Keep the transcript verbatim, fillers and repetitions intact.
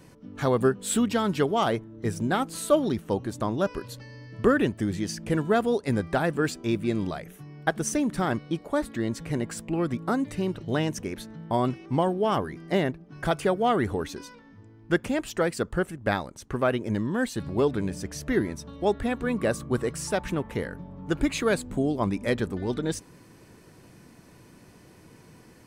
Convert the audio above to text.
However, Sujan Jawai is not solely focused on leopards. Bird enthusiasts can revel in the diverse avian life. At the same time, equestrians can explore the untamed landscapes on Marwari and Kathiawari horses. The camp strikes a perfect balance, providing an immersive wilderness experience while pampering guests with exceptional care. The picturesque pool on the edge of the wilderness